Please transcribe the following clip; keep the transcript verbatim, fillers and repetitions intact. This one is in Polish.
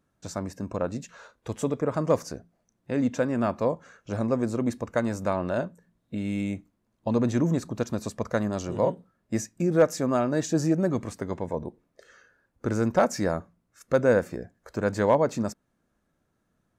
czasami z tym poradzić, to co dopiero handlowcy? Liczenie na to, że handlowiec zrobi spotkanie zdalne i ono będzie równie skuteczne co spotkanie na żywo, mhm. jest irracjonalne jeszcze z jednego prostego powodu. Prezentacja w P D F ie, która działała Ci na